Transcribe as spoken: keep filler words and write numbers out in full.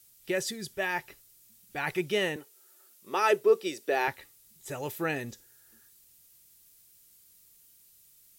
Guess who's back? Back again. My bookie's back. Tell a friend.